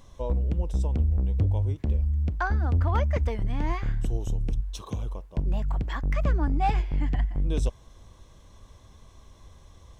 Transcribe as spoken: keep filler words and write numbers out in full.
あの表参道の猫カフェ行ったよ。ああ、可愛かったよね。そうそう、めっちゃ可愛かった。猫ばっかだもんね。でさ